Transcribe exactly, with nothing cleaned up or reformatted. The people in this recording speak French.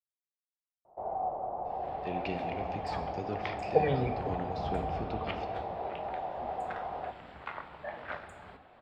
Elle gagne l'affection d'Adolf Hitler en recevant une photographie.